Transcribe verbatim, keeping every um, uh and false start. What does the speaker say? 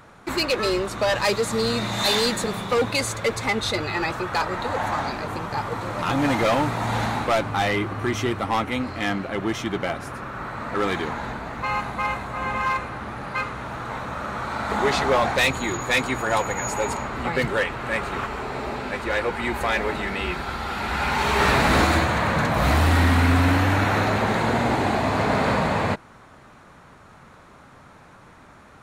I think it means, but I just need I need some focused attention, and I think that would do it for me. I think that would do it. I'm going to go, but I appreciate the honking, and I wish you the best. I really do. I wish you well, and thank you. Thank you for helping us. That's You've been great. Thank you. Thank you. I hope you find what you need.